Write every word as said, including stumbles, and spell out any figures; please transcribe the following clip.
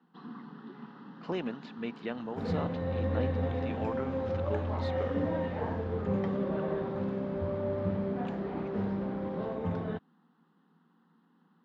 Clement made young Mozart a Knight of the Order of the Golden Spur.